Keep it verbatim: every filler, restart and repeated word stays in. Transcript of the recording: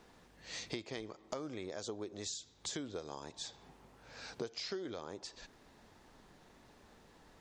He came only as a witness to the light. The true light